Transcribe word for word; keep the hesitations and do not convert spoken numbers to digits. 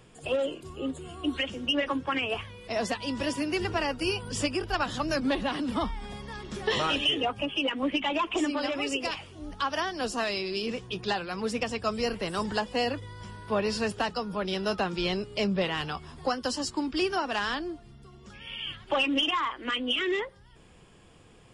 Eh, imprescindible con Ponella. Eh, o sea, imprescindible para ti seguir trabajando en verano. Vale. Sí, sí, yo que sí, la música ya es que no sí, podré vivir. Abraham no sabe vivir y claro, la música se convierte en un placer, por eso está componiendo también en verano. ¿Cuántos has cumplido, Abraham? Pues mira, mañana